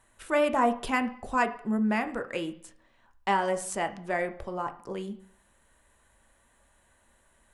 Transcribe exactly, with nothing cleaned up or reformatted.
"Afraid I can't quite remember it," Alice said very politely.